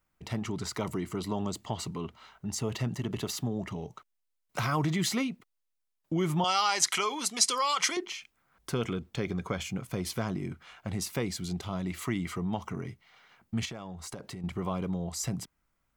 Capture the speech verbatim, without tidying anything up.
potential discovery for as long as possible, and so attempted a bit of small talk. "How did you sleep?" "With my eyes closed, Mister Artridge." Turtle had taken the question at face value, and his face was entirely free from mockery. Michelle stepped in to provide a more sensible